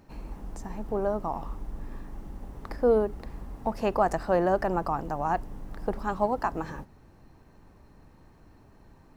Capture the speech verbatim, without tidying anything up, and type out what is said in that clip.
จะให้กูเลิกหรอคือโอเคกว่าจะเคยเลิกกันมาก่อนแต่ว่าคือทุกครั้งเขาก็กลับมาหา